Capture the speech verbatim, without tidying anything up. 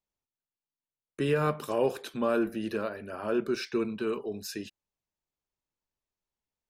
Bea braucht mal wieder eine halbe Stunde, um sich